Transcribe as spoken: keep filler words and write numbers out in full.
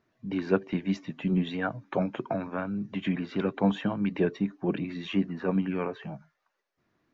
Des activistes tunisiens tentent en vain d'utiliser l'attention médiatique pour exiger des améliorations.